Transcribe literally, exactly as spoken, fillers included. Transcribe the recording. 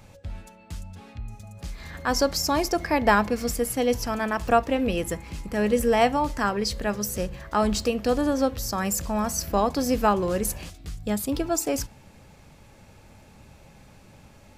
As opções do cardápio você seleciona na própria mesa, então eles levam o tablet para você, onde tem todas as opções com as fotos e valores, e assim que você